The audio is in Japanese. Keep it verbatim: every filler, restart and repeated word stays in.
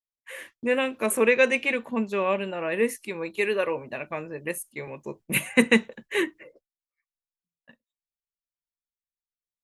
で、なんかそれができる根性あるならレスキューもいけるだろうみたいな感じでレスキューも取って